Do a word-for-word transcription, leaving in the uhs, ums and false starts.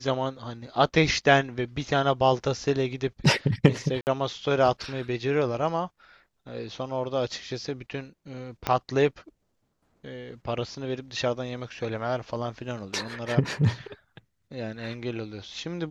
zaman hani ateşten ve bir tane baltasıyla gidip Instagram'a story atmayı beceriyorlar ama e, sonra orada açıkçası bütün e, patlayıp e, parasını verip dışarıdan yemek söylemeler falan filan oluyor. Onlara yani engel oluyoruz. Şimdi